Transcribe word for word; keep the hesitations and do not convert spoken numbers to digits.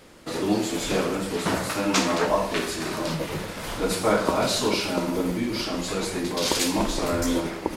Lūksus jau resursos terminālu attiecībām gan spēkā esošajām, gan bijušām saistībā ar šiem maksājumiem